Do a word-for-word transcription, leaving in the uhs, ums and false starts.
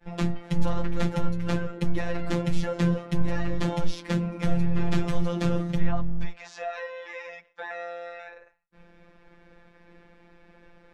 Tatlı tatlı gel konuşalım, gel aşkın gönlünü alalım, yap bir güzellik be.